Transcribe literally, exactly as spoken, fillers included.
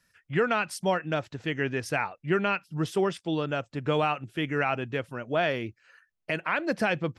you're not smart enough to figure this out. You're not resourceful enough to go out and figure out a different way. And I'm the type of